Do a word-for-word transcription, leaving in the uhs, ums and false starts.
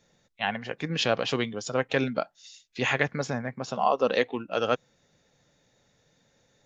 يعني مش اكيد مش هبقى شوبينج، بس انا بتكلم بقى في حاجات مثلا هناك مثلا اقدر اكل اتغدى